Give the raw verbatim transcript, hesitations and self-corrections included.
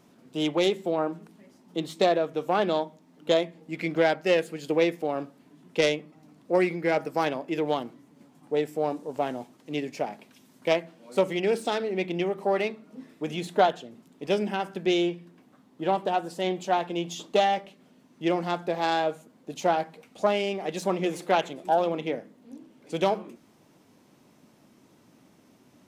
the waveform instead of the vinyl, okay, you can grab this, which is the waveform, okay, or you can grab the vinyl, either one, waveform or vinyl in either track, okay? So for your new assignment, you make a new recording with you scratching. It doesn't have to be, you don't have to have the same track in each deck. You don't have to have the track playing. I just want to hear the scratching, all I want to hear. So don't